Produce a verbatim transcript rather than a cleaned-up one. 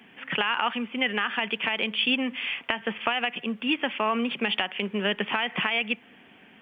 klar auch im Sinne der Nachhaltigkeit entschieden, dass das Feuerwerk in dieser Form nicht mehr stattfinden wird. Das heißt, heuer gibt